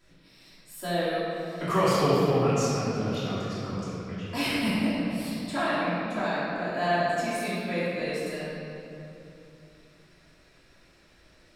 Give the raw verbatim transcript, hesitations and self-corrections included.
So across all formats and nationalities of content creation. Trying, trying, but uh, it's too soon for both of those to